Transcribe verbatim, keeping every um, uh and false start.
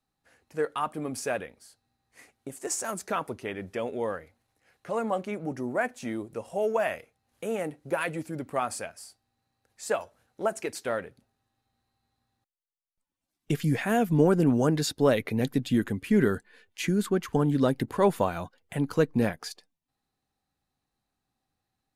to their optimum settings. If this sounds complicated, don't worry. ColorMonkey will direct you the whole way and guide you through the process. So, let's get started. If you have more than one display connected to your computer, choose which one you'd like to profile and click Next.